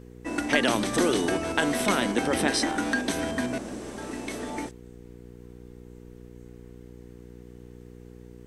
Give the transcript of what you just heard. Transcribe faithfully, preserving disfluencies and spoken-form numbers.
Head on through and find the professor.